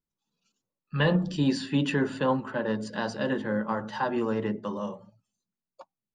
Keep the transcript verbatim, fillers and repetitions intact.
Menke's feature film credits as editor are tabulated below.